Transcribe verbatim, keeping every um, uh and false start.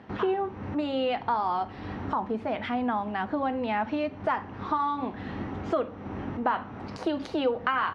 พี่มีเอ่อของพิเศษให้น้องนะคือวันนี้พี่จัดห้องสุดแบบคิวๆอ่ะ